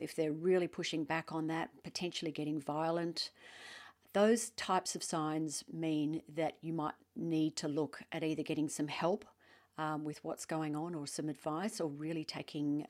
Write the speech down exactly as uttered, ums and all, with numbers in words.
if they're really pushing back on that, potentially getting violent. Those types of signs mean that you might need to look at either getting some help um, with what's going on or some advice, or really taking